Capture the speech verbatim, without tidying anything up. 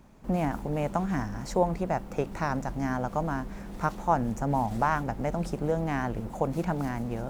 เนี่ยคุณเมย์ต้องหาช่วงที่แบบเทคไทม์จากงานแล้วก็มาพักผ่อนสมองบ้างแบบไม่ต้องคิดเรื่องงานหรือคนที่ทำงานเยอะ